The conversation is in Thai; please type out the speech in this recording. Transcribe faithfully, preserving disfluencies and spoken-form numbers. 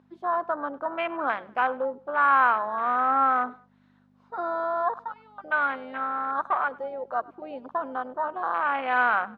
ใช่แต่มันก็ไม่เหมือนกันหรือเปล่าอ่ะเออเขาอยู่ไหนอ่ะเขาอาจจะอยู่กับผู้หญิงคนนั้นก็ได้อ่ะ